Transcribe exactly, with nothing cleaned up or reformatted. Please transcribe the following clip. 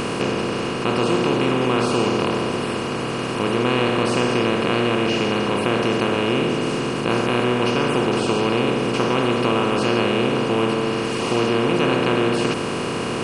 Tehát az utóbbi már szóltak, hogy melyek a Szentlélek elnyerésének a feltételei, de erről most nem fogok szólni, csak annyit talán az elején, hogy, hogy mindenek előtt